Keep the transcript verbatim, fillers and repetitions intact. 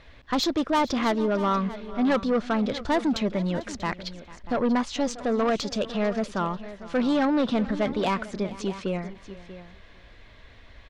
I shall be glad to have you along, and hope you will find it pleasanter than you expect. But we must trust the Lord to take care of us all, for He only can prevent the accidents you fear.